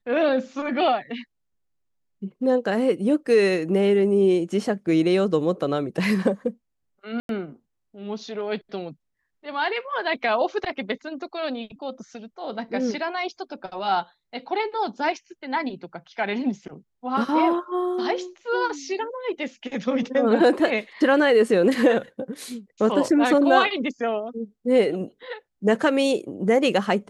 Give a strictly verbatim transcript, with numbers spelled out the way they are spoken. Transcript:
うん、すごい。なんか、え、よくネイルに磁石入れようと思ったな、みたいな。うん。面白いと思って。でもあれもなんかオフだけ別のところに行こうとすると、なんか知うん。らない人とかは、え、これの材質って何とか聞かれるんですよ。あわ、え、材質は知らないですけど、みたいになっあ、たて、知らないですよね。私そう、もそんな、あ怖いんですよ。ね、中身、何が入っ